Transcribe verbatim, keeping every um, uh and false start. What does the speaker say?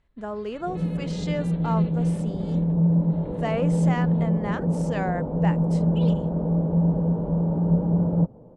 The little fishes of the sea, they sent an answer back to me.